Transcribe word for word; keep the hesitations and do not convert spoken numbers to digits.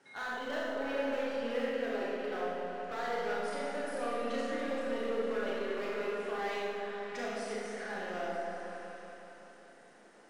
Um, you know, when you're like here, you're like, you know, buy the drumstick, but so you just pretty much want to do it for like your regular frying drumsticks kind of a